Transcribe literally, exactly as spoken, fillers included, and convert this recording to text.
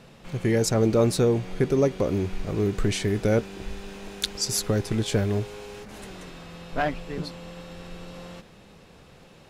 If you guys haven't done so, hit the like button. I really appreciate that. Subscribe to the channel. Thanks, Steven.